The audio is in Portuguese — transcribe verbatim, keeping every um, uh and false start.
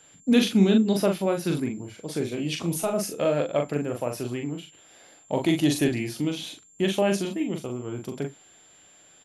Neste momento não sabes falar essas línguas. Ou seja, ias começar a, se- a- a aprender a falar essas línguas. Ok, que ias ter isso, mas ias falar essas línguas, estás a ver? Então tem...